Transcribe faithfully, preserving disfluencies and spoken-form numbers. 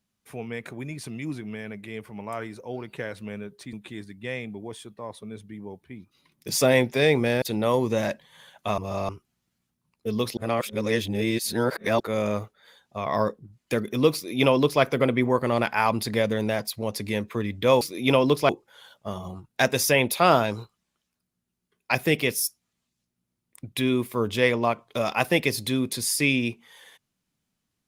for man, because we need some music, man, again, from a lot of these older cats, man, that teach kids the game. But what's your thoughts on this, B O P? The same thing, man, to know that um, uh, it looks like our is uh, are there. It looks, you know, it looks like they're going to be working on an album together, and that's once again pretty dope. You know, it looks like um, at the same time, I think it's due for Jay Lock. Uh, I think it's due to see